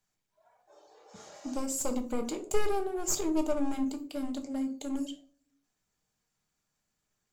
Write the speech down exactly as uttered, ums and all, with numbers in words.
They celebrated their anniversary with a romantic candlelight dinner.